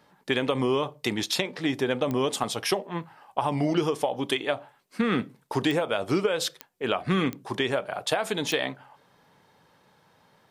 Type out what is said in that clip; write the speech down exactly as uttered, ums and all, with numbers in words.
Det er dem, der møder det mistænkelige, det er dem, der møder transaktionen og har mulighed for at vurdere, hmm, kunne det her være hvidvask, eller hmm, kunne det her være terrorfinansiering?